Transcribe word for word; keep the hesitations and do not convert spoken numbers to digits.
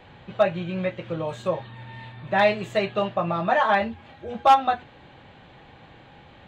pagiging metikuloso. Dahil isa itong pamamaraan upang mat